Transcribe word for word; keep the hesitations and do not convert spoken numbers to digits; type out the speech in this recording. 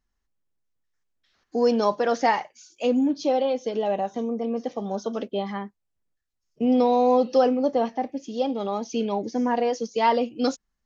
Uy, no, pero o sea, es muy chévere ser, la verdad, ser mundialmente famoso porque, ajá, no todo el mundo te va a estar persiguiendo, ¿no? Si no usas más redes sociales, no